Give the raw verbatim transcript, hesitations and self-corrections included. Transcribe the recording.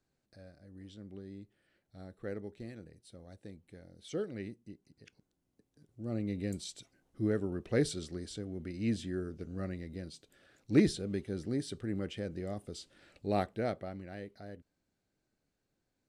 a, a reasonably uh, credible candidate. So I think uh, certainly it, it, running against whoever replaces Lisa will be easier than running against Lisa, because Lisa pretty much had the office locked up. I mean, I, I had